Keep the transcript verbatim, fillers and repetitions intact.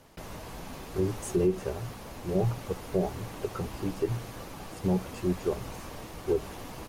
Weeks later, Moog performed the completed "Smoke Two" drums with